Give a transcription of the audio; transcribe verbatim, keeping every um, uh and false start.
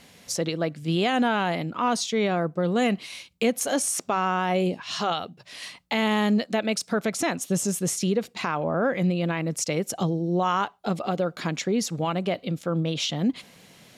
city like Vienna and Austria or Berlin, it's a spy hub. And that makes perfect sense. This is the seat of power in the United States. A lot of other countries want to get information.